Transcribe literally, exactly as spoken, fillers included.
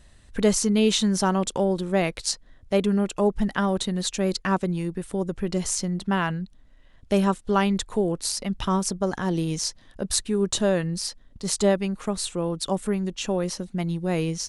Predestinations are not all direct. They do not open out in a straight avenue before the predestined man. They have blind courts, impassable alleys, obscure turns, disturbing crossroads offering the choice of many ways.